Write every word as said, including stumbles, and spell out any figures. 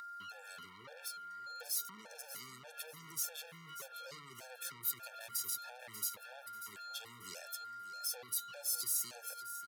It's best to see